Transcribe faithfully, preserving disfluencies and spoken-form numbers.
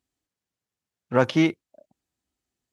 Rocky